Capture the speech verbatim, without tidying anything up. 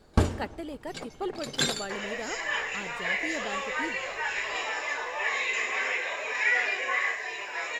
కట్టలేక తిప్పలు పడుతున్న వాళ్ళ మీద ఆ జాతీయ బ్యాంకుకి